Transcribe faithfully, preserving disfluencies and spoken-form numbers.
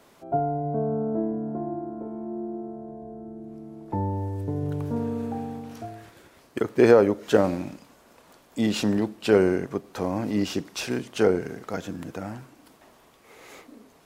역대하 육 장 이십육 절부터 이십칠 절까지입니다.